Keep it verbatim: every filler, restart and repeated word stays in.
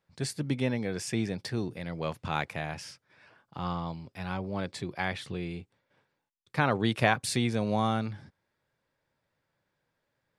This is the beginning of the season two Inner Wealth Podcast. Um, and I wanted to actually kind of recap season one.